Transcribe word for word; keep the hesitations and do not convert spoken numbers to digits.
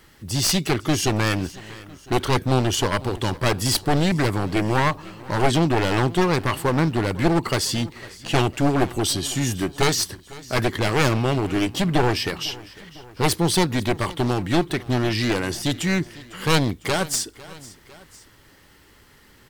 D'ici quelques semaines. Le traitement ne sera pourtant pas disponible avant des mois en raison de la lenteur et parfois même de la bureaucratie qui entoure le processus de test, a déclaré un membre de l'équipe de recherche. Responsable du département biotechnologie à l'Institut, Ren Katz,